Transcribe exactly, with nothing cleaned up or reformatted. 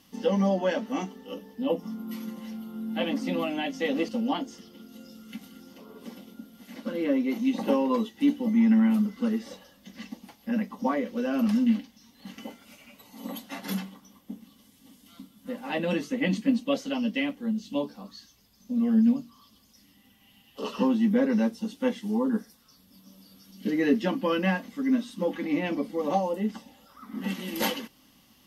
Don't know a web, huh? Uh, nope. Haven't seen one, and I'd say at least once. Funny how you get used to all those people being around the place. Kind of quiet without them, isn't it? Yeah, I noticed the hinge pins busted on the damper in the smokehouse. Want to order a new one? I suppose you better. That's a special order. Gotta get a jump on that if we're gonna smoke any ham before the holidays. Maybe